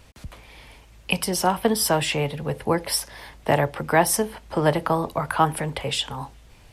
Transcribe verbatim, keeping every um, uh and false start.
It is often associated with works that are progressive, political, or confrontational.